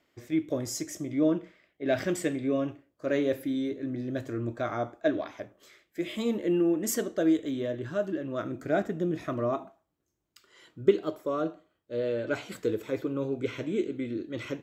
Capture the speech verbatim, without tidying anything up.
ثلاثة فاصلة ستة مليون إلى خمسة مليون كرية في المليمتر المكعب الواحد، في حين أنه نسب الطبيعية لهذه الأنواع من كرات الدم الحمراء بالأطفال راح يختلف، حيث أنه من